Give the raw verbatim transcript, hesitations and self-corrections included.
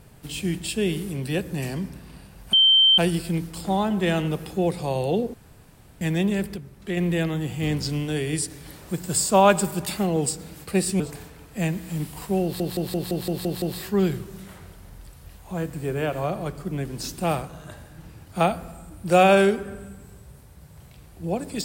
Chu Chi in Vietnam, uh, you can climb down the porthole and then you have to bend down on your hands and knees with the sides of the tunnels pressing and, and crawl through. I had to get out. I, I couldn't even start. Uh, though, what if you